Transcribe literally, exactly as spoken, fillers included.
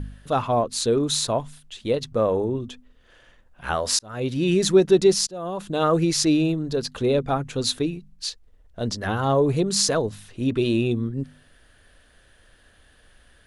a heart so soft yet bold. Alcides with the distaff now he seemed at Cleopatra's feet, and now himself he beamed.